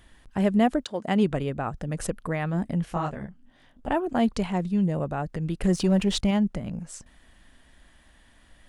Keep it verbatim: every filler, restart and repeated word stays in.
I have never told anybody about them except Grandma and Father, but I would like to have you know about them because you understand things.